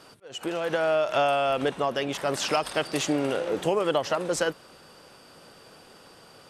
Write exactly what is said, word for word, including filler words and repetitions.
Ich spiele heute äh, mit einer, denke ich, ganz schlagkräftigen Truppe, wieder Stamm besetzt.